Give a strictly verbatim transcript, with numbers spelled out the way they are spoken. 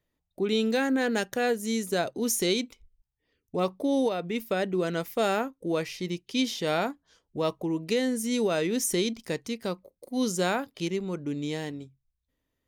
Kulingana na kazi za U S A I D, wakuu wa B F A D wanafaa kuwashirikisha wakurugenzi wa U S A I D katika kukuza kilimo duniani.